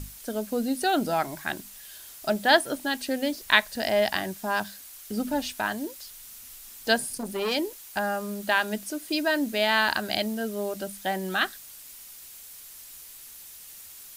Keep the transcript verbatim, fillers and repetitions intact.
Position sorgen kann. Und das ist natürlich aktuell einfach super spannend, das zu sehen, ähm, da mitzufiebern, wer am Ende so das Rennen macht.